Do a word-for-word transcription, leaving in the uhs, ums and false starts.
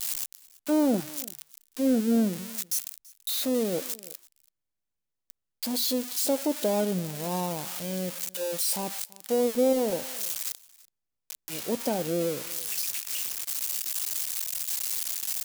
うん、うんうん。そう。私行ったことあるのは、えっと、札幌、え小樽、